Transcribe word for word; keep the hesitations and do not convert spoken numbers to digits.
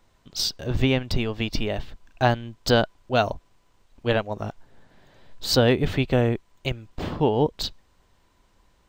V M T or V T F, and uh, well, we don't want that. So if we go import